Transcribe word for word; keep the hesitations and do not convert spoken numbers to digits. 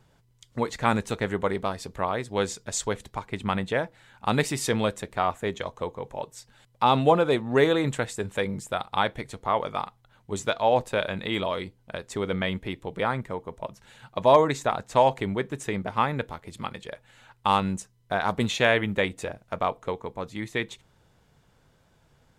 which kind of took everybody by surprise, was a Swift package manager. And this is similar to Carthage or CocoaPods. And one of the really interesting things that I picked up out of that was that Orta and Eloy, uh, two of the main people behind CocoaPods, have already started talking with the team behind the package manager, and uh, have been sharing data about CocoaPods usage.